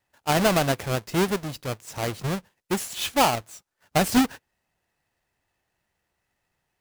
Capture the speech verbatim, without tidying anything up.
Einer meiner Charaktere, die ich dort zeichne, ist schwarz. Weißt du,